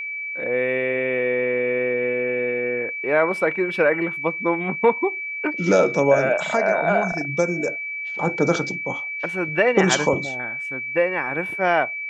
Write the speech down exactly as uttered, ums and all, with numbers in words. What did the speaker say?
إيه... يعني بص، اكيد مش العجل في بطن امه. لا طبعا، حاجة عمرها آه، تتبلع حتى داخل البحر. صدقني ده مش خالص. عارفها، صدقني عارفها.